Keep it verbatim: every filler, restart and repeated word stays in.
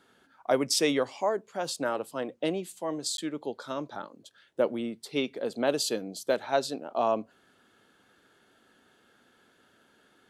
I would say you're hard-pressed now to find any pharmaceutical compound that we take as medicines that hasn't um,